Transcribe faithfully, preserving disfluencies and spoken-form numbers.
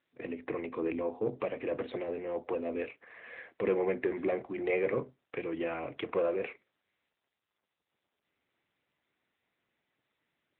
electrónico del ojo para que la persona de nuevo pueda ver, por el momento en blanco y negro, pero ya que pueda ver.